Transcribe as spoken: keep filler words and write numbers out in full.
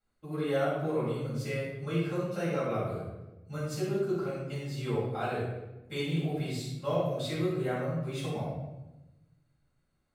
धुबुरीया बर'नि मोनसे मैखोम जायगाब्लाबो मोनसेबो गोख्रों एनजिअ आरो बेनि अफिस न गंसेबो गैयामोन बै समाव।